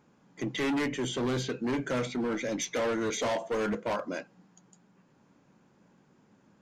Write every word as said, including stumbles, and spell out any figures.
continued to solicit new customers and started a software department.